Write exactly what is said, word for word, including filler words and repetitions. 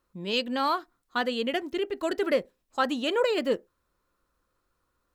மேக்னா, அதை என்னிடம் திருப்பிக் கொடுத்துவிடு. அது என்னுடையது!